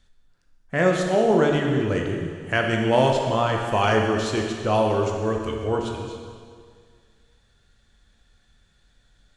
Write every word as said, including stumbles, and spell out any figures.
As already related, having lost my five or six dollars worth of horses,